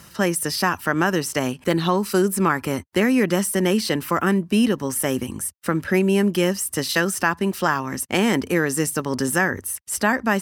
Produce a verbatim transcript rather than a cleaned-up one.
place to shop for Mother's Day than Whole Foods Market. They're your destination for unbeatable savings, from premium gifts to show-stopping flowers and irresistible desserts. Start by